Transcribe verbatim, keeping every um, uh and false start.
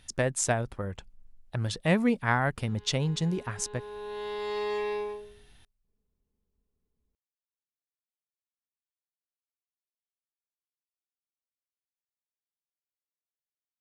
sped southward, and with every hour came a change in the aspect.